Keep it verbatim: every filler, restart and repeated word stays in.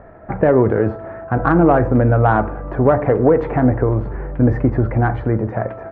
their odours and analyse them in the lab to work out which chemicals the mosquitoes can actually detect.